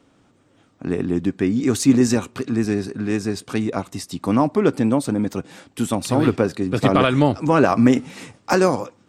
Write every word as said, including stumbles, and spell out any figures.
Les, les deux pays, et aussi les, les, les esprits artistiques. On a un peu la tendance à les mettre tous ensemble. Oui, parce qu'ils parce parlent, parlent allemand. Voilà, mais alors,